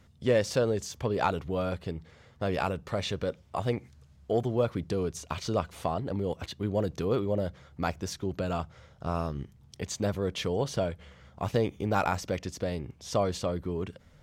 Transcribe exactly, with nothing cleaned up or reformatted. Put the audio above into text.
Yeah, certainly it's probably added work and maybe added pressure, but I think all the work we do, it's actually like fun, and we all actually, we want to do it. We want to make the school better. Um, it's never a chore. So I think in that aspect, it's been so, so good.